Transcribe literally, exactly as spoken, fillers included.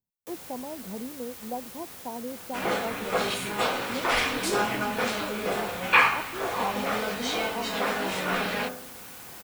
उस समय घड़ी में लगभग साढ़े चार बज रहे थे। मैं सीढ़ी से नीचे उतरी, अपनी अपनी घड़ी और